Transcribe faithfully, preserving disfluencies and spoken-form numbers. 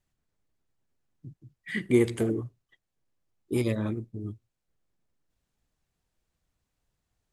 gitu. Iya, betul.